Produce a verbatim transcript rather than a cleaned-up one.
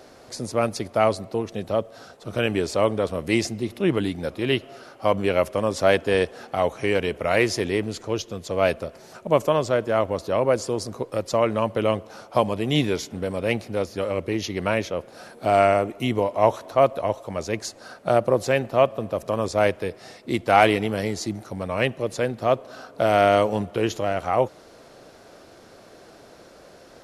sechsundzwanzigtausend Durchschnitt hat, so können wir sagen, dass wir wesentlich drüber liegen. Natürlich haben wir auf der anderen Seite auch höhere Preise, Lebenskosten und so weiter. Aber auf der anderen Seite auch, was die Arbeitslosenzahlen anbelangt, haben wir die niedrigsten. Wenn wir denken, dass die Europäische Gemeinschaft äh, über acht hat, acht Komma sechs Prozent hat und auf der anderen Seite Italien immerhin sieben Komma neun Prozent hat äh, und Österreich auch.